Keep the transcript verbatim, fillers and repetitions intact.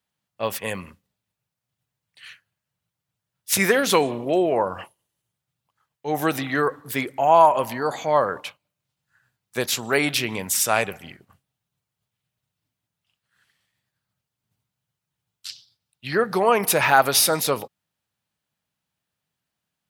of him. See, there's a war over the, your, the awe of your heart that's raging inside of you. You're going to have a sense of